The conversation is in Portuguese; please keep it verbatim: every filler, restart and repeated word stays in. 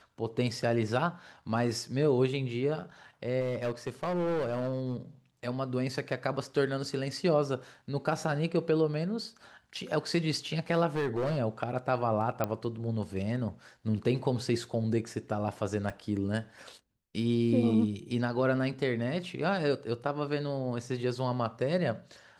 potencializar, mas, meu, hoje em dia é, é o que você falou, é um, é uma doença que acaba se tornando silenciosa. No caça-níquel, pelo menos, ti- é o que você disse, tinha aquela vergonha, o cara tava lá, tava todo mundo vendo, não tem como você esconder que você tá lá fazendo aquilo, né? Sim. E, e agora na internet, ah, eu, eu tava vendo esses dias uma matéria.